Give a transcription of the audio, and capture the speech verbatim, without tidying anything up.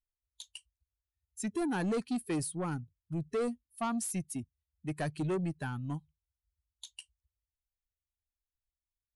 Site na Lekki Phase one rute Farm City dịka kilomita anọ.